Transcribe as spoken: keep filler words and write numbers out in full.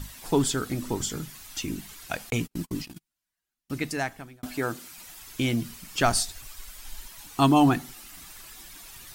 closer and closer to a, a conclusion. We'll get to that coming up here in just a moment.